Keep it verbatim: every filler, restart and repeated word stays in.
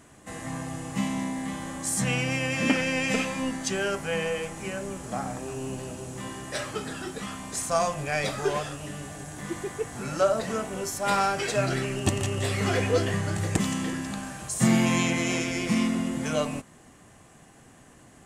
Xin trở về yên lặng sau ngày buồn lỡ bước xa chân. Xin đường